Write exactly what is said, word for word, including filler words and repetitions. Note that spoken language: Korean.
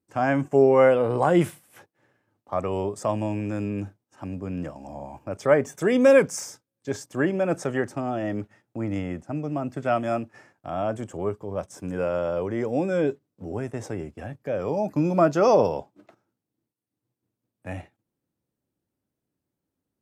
Time for life. 바로 써먹는 삼 분 영어. That's right. Three minutes. Just three minutes of your time we need. 삼 분만 투자하면 아주 좋을 것 같습니다. 우리 오늘 뭐에 대해서 얘기할까요? 궁금하죠? 네.